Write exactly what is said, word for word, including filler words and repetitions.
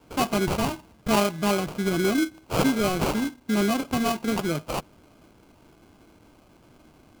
fa pensar que el balafiament siga així menor que en altres llocs.